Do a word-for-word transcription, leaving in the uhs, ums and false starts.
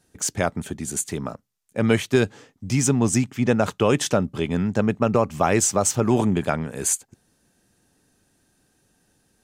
Experten für dieses Thema. Er möchte diese Musik wieder nach Deutschland bringen, damit man dort weiß, was verloren gegangen ist.